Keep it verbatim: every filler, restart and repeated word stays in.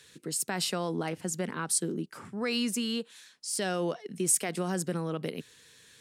super special. Life has been absolutely crazy. So the schedule has been a little bit